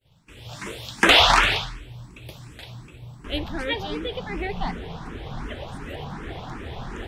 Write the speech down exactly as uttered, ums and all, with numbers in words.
Encouraging. What do you think of her haircut? It looks good.